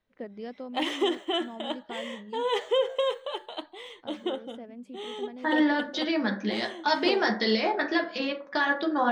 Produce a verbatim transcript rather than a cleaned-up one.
कर दिया तो मैं नॉर्मली कार लूंगी। अब सेवन सीटर तो मैंने लग्जरी मत ले, अभी मत ले, मतलब एक कार तो